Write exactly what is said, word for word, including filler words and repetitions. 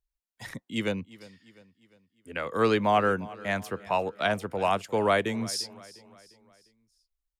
even, even, even, even, you know, early modern anthropo- anthropological writings